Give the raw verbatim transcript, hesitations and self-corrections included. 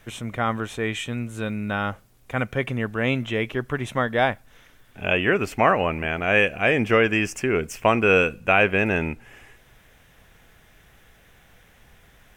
for some conversations and uh, kind of picking your brain, Jake. You're a pretty smart guy. Uh, you're the smart one, man. I, I enjoy these too. It's fun to dive in and